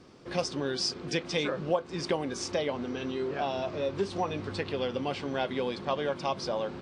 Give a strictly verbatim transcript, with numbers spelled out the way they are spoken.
Customers dictate sure. what is going to stay on the menu. Yeah. Uh, uh, this one in particular, the mushroom ravioli, is probably our top seller.